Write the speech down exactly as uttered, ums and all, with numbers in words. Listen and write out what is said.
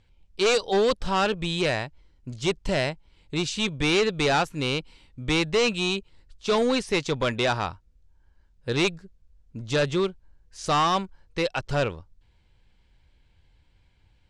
एह् ओह् थाह्‌र बी ऐ जित्थै ऋषि वेद व्यास ने वेदें गी च'ऊं हिस्सें च बंडेआ हा: ऋग, यजुर, साम ते अथर्व।